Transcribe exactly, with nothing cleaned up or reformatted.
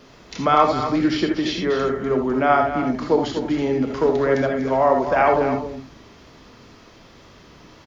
Miles' leadership this year, you know, we're not even close to being the program that we are without him.